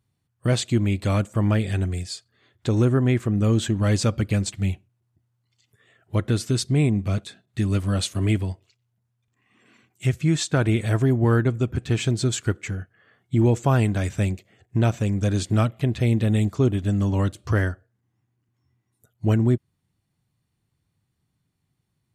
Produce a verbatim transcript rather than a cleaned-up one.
Rescue me, God, from my enemies. Deliver me from those who rise up against me. What does this mean but, deliver us from evil? If you study every word of the petitions of Scripture, you will find, I think, nothing that is not contained and included in the Lord's Prayer. When we